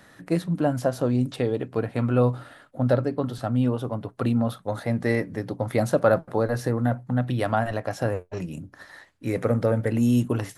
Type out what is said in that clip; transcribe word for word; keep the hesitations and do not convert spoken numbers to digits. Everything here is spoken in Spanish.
que es un planzazo bien chévere, por ejemplo, juntarte con tus amigos o con tus primos o con gente de tu confianza para poder hacer una, una pijamada en la casa de alguien. Y de pronto ven películas